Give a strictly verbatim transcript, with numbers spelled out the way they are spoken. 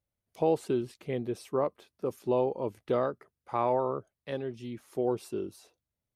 Pulses can disrupt the flow of dark power energy forces.